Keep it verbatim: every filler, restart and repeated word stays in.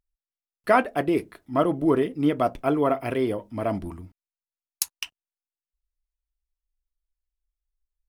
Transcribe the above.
Kad adek mar obuore nie bath aluora ariyo marambulu.